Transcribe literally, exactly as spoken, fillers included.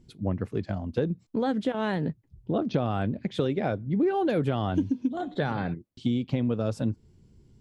wonderfully talented. Love John. Love John. Actually, yeah, we all know John. Love John. He came with us and